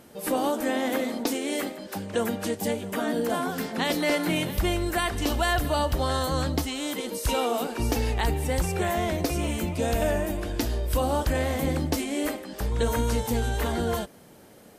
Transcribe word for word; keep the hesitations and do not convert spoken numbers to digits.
For granted, don't you take my love. And anything that you ever wanted, it's yours. Access granted, girl. For granted, don't you take my love.